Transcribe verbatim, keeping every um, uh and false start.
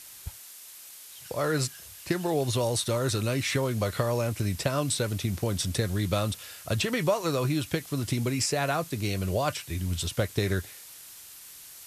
As far as Timberwolves All-Stars, a nice showing by Karl Anthony Towns, seventeen points and ten rebounds. Uh, Jimmy Butler, though, he was picked for the team, but he sat out the game and watched it. He was a spectator